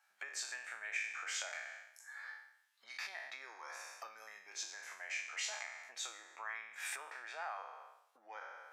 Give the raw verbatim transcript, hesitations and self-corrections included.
bits of information per second. You can't deal with a million bits of information per second, and so your brain filters out what